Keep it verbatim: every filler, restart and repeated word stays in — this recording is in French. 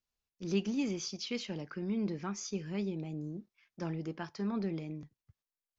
L'église est située sur la commune de Vincy-Reuil-et-Magny, dans le département de l'Aisne.